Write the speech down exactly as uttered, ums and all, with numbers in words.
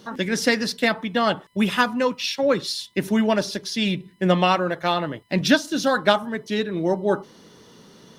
They're going to say this can't be done. We have no choice if we want to succeed in the modern economy. And just as our government did in World War Two,